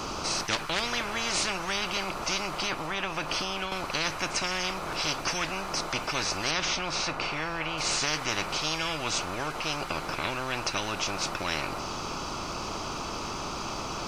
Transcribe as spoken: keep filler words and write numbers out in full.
The only reason Reagan didn't get rid of Aquino at the time, he couldn't, because national security said that Aquino was working a counterintelligence plan.